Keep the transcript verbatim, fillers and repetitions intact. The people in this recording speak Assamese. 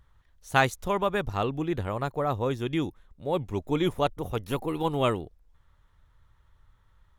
স্বাস্থ্যৰ বাবে ভাল বুলি ধাৰণা কৰা হয় যদিও মই ব্ৰকলিৰ সোৱাদটো সহ্য কৰিব নোৱাৰোঁ।